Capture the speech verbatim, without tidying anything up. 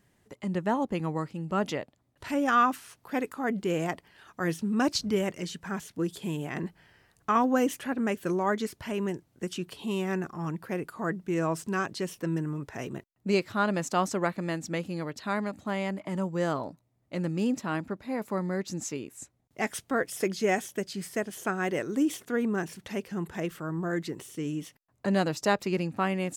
and developing a working budget. Pay off credit card debt or as much debt as you possibly can. Always try to make the largest payment that you can on credit card bills, not just the minimum payment. The Economist also recommends making a retirement plan and a will. In the meantime, prepare for emergencies. Experts suggest that you set aside at least three months of take-home pay for emergencies. Another step to getting financed